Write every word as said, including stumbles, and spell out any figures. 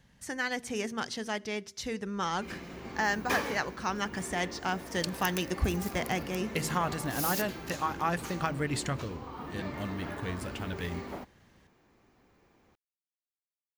personality as much as I did to the mug. Um, but hopefully that will come. Like I said, I often find Meet the Queen's a bit eggy. It's hard, isn't it? And I don't think I, I think I'd really struggle in, on Meet the Queen's, like trying to be